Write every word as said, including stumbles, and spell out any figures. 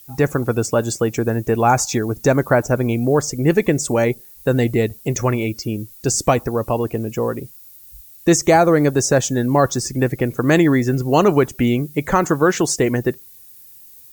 different for this legislature than it did last year, with Democrats having a more significant sway than they did in twenty eighteen, despite the Republican majority. This gathering of the session in March is significant for many reasons, one of which being a controversial statement that